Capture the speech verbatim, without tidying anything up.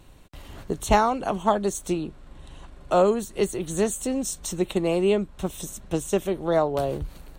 The town of Hardisty owes its existence to the Canadian Pacific Railway.